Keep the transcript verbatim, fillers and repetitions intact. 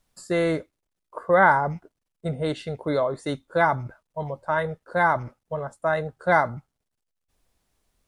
say crab in Haitian Creole. You say crab. One more time, crab. One last time, crab.